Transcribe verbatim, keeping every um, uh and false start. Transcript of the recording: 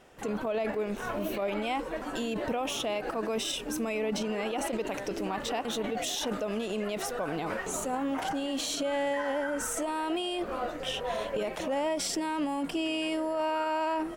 Tym poległym w wojnie i proszę kogoś z mojej rodziny, ja sobie tak to tłumaczę, żeby przyszedł do mnie i mnie wspomniał. Zamknij się, zamilcz, jak leśna mogiła.